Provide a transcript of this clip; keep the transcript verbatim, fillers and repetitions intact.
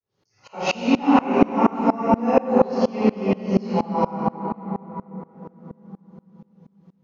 Verschiedene Eisenbahnverbände kursieren hier dieses Vorhaben.